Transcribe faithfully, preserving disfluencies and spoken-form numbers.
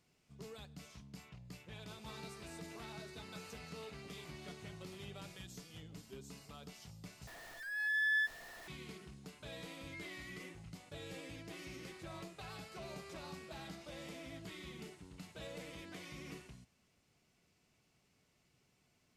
Right. And I'm honestly surprised I'm not tickled pink. I can't believe I miss you this much. Baby, baby, come back, oh come back, baby, baby.